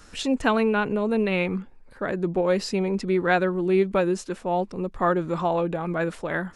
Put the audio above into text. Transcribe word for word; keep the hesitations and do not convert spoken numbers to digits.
"Telling not know the name," cried the boy, seeming to be rather relieved by this default on the part of the hollow down by the flare.